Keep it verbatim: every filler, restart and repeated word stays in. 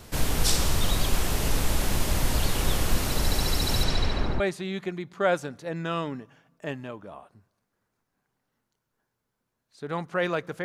So you can be present and known and know God. So don't pray like the